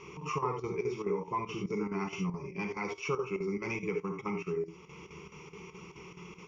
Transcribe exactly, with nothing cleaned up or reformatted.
Tribes of Israel functions internationally and has churches in many different countries.